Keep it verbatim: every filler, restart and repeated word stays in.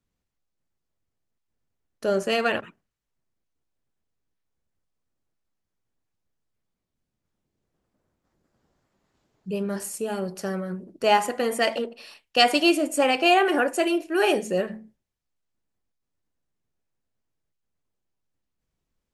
Entonces, bueno, demasiado, chama. Te hace pensar, en- que así que dices, ¿será que era mejor ser influencer?